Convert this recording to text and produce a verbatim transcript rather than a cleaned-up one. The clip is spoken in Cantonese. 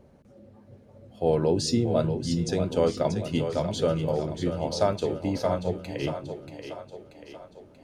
何老師問現正在錦田錦上路勸學生早啲返屋企